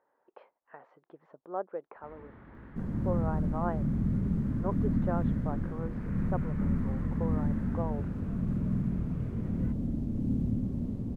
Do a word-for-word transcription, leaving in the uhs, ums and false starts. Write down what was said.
acid gives a blood-red colour with chloride of iron, not discharged by corrosive sublimate or chloride of gold.